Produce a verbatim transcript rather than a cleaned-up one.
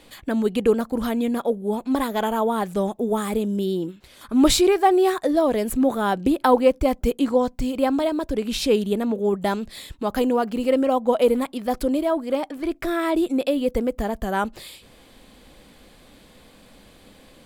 na muingi ndunakuruhanio na uguo maragarara watho wa arimi. Mucirithania Lawrence Mugambi augite ati igoti ria maria maturigiceirie na mugunda mwaka-ini wa ngiri igiri mirongo iri na ithatu ni riaugire thirikari ni igite mitaratara